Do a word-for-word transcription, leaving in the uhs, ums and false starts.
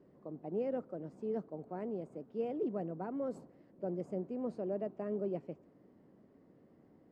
Compañeros, conocidos con Juan y Ezequiel, y bueno, vamos donde sentimos olor a tango y a festejo.